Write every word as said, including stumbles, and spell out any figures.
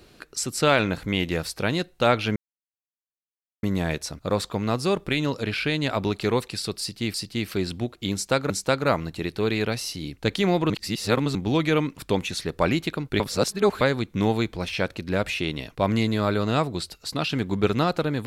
социальных медиа в стране также меняется. Роскомнадзор принял решение о блокировке соцсетей в сетей Facebook и Instagram, Instagram на территории России. Таким образом, блогерам, в том числе политикам, приходится осваивать новые площадки для общения. По мнению Алены Август, с нашими губернаторами